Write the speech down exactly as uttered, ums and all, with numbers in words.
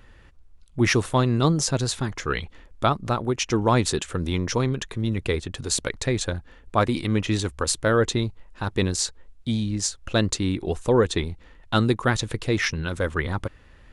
We shall find none satisfactory but that which derives it from the enjoyment communicated to the spectator by the images of prosperity, happiness, ease, plenty, authority, and the gratification of every appetite.